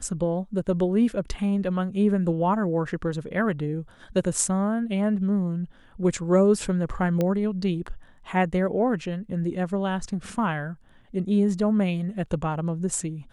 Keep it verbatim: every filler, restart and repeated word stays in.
possible that the belief obtained among even the water worshippers of Eridu that the sun and moon, which rose from the primordial deep, had their origin in the everlasting fire in Ea's domain at the bottom of the sea.